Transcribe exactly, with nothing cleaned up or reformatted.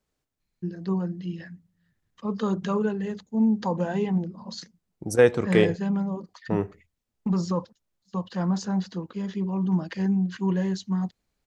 الدول دي يعني. بفضل الدولة اللي هي تكون طبيعية من الأصل. زي آه تركيا. زي ما أنا قلت في- مم. بالظبط. بالظبط يعني مثلا في تركيا في برضه مكان في ولاية اسمها